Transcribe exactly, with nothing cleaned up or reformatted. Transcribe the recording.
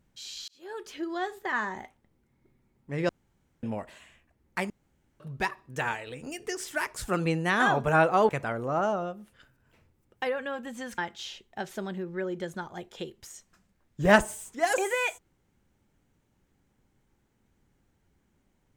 Shoot, who was that? Maybe I'll more. I back, darling. It distracts from me now, oh. but I'll oh, get our love. I don't know if this is much of someone who really does not like capes. Yes, yes. Is it?